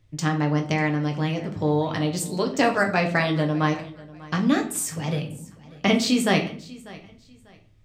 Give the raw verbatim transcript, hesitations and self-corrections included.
time I went there and I'm like laying at the pool and I just looked over at my friend and I'm like, I'm not sweating. And she's like,